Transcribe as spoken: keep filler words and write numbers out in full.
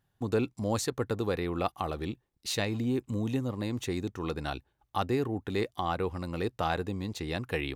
മുതൽ മോശപ്പെട്ടത് വരെയുള്ള അളവിൽ ശൈലിയെ മൂല്യനിർണ്ണയം ചെയ്തിട്ടുള്ളതിനാൽ അതേ റൂട്ടിലെ ആരോഹണങ്ങളെ താരതമ്യം ചെയ്യാൻ കഴിയും.